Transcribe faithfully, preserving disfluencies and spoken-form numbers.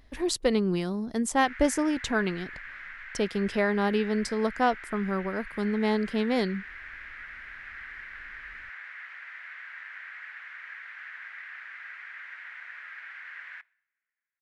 her spinning wheel and sat busily turning it, taking care not even to look up from her work when the man came in.